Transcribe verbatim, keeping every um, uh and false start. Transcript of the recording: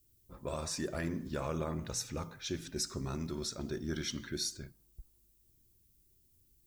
war sie ein Jahr lang das Flaggschiff des Kommandos an der irischen Küste.